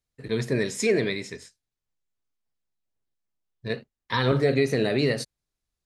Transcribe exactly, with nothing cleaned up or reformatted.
Lo viste en el cine, me dices. ¿Eh? Ah, la última que viste en la vida.